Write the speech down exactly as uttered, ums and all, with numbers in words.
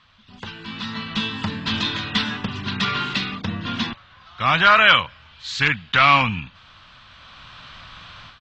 कहाँ जा रहे हो? Sit down.